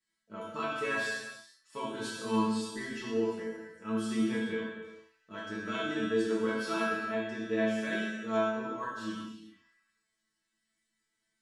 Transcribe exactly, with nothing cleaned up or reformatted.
a podcast focused on spiritual warfare. And I'm Steve Penfield. I'd like to invite you to visit our website at active dash faith dot org.